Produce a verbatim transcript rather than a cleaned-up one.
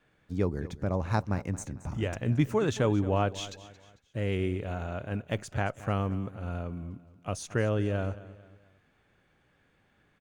yogurt, but I'll have my Instant Pot. Yeah, and before the show, we watched a uh, an expat from um, Australia